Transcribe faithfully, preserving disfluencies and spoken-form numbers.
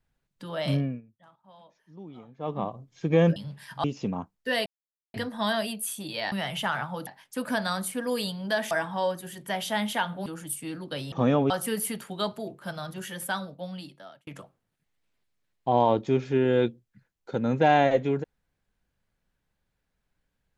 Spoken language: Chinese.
对，嗯，然后露营烧烤是跟一起吗？对，跟朋友一起公园上，然后就可能去露营的时候，然后就是在山上公就是去露个营，朋友呃，就去徒个步，可能就是三五公里的这种。哦，就是可能在就是